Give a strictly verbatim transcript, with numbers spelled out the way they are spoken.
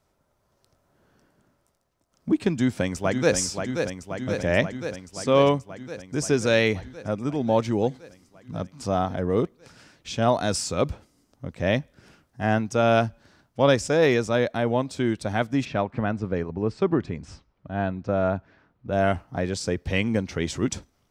we can do things like do this. Things like this. Things like okay. Like this. So this is a, a little module that uh, I wrote, shell as sub. Okay, and uh, what I say is I, I want to to have these shell commands available as subroutines, and uh, there I just say ping and trace route,